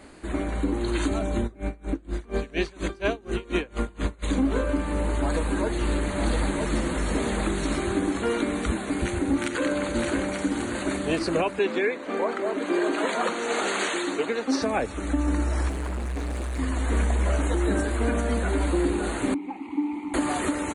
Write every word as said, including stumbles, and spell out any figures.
Missing the tail? What do you do? Need some help there, Jerry? Look at its side.